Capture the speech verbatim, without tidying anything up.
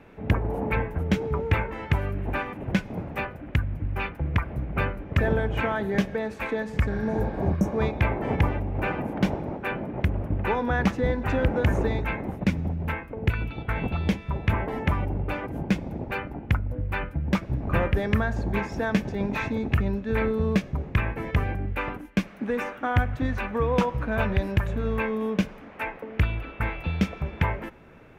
Tell her try your best just to move quick. Go my chin to the sick. Cause there must be something she can do. This heart is broken in two.